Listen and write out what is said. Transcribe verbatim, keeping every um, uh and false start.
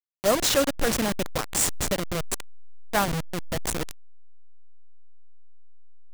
I always show the person as a class instead of